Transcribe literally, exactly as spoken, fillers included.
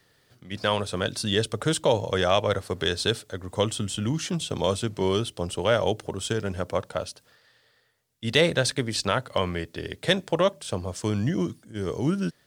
Mit navn er som altid Jesper Køsgaard, og jeg arbejder for B S F Agricultural Solutions, som også både sponsorerer og producerer den her podcast. I dag der skal vi snakke om et øh, kendt produkt, som har fået en ny ud- og udvidet.